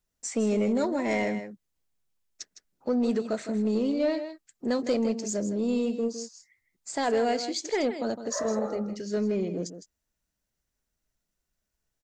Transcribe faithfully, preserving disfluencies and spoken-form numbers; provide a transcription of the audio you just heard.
Sim, ele não é unido com a família, não tem muitos amigos, sabe? Eu acho estranho quando a pessoa não tem muitos amigos.